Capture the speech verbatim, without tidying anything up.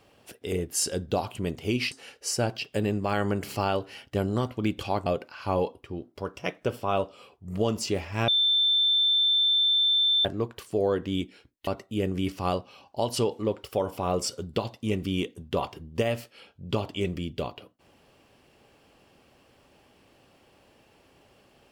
its documentation, such an environment file. They're not really talking about how to protect the file once you have it. Looked for the .env file, also looked for files .env, .dev, .env,